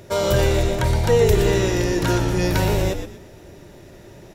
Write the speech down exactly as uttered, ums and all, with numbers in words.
तेरे